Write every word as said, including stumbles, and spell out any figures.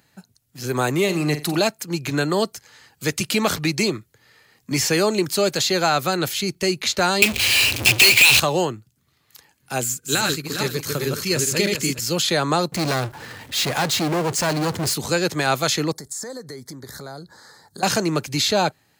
וזה מעניין, היא נטולת מגננות ותיקים מכבידים. ניסיון למצוא את אשר אהבה נפשי, טייק שתיים, טייק האחרון. אז לך, היא כותבת חברתי הסקפטית, זו שאמרתי לה, שעד שהיא לא רוצה להיות מסוחררת מאהבה שלא תצא לדייטים בכלל, לך אני מקדישה